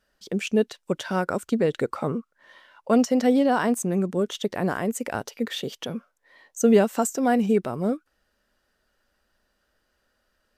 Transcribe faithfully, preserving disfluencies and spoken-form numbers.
im Schnitt pro Tag auf die Welt gekommen. Und hinter jeder einzelnen Geburt steckt eine einzigartige Geschichte. So wie erfasste meine Hebamme